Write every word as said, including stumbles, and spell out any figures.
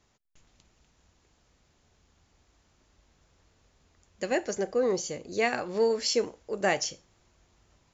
давай познакомимся я в общем удачи